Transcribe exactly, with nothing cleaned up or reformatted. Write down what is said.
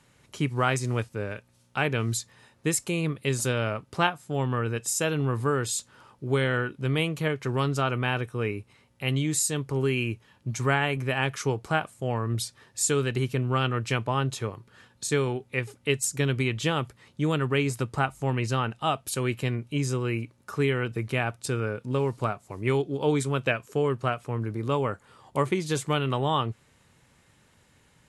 keep rising with the items. This game is a platformer that's set in reverse, where the main character runs automatically and you simply drag the actual platforms so that he can run or jump onto them. So if it's going to be a jump, you want to raise the platform he's on up so he can easily clear the gap to the lower platform. You'll always want that forward platform to be lower. Or if he's just running along,